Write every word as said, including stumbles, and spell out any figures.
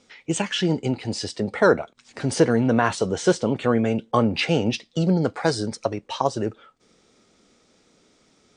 is actually an inconsistent paradigm, considering the mass of the system can remain unchanged even in the presence of a positive